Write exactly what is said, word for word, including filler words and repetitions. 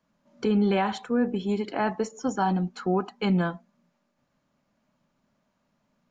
Den Lehrstuhl behielt er bis zu seinem Tod inne.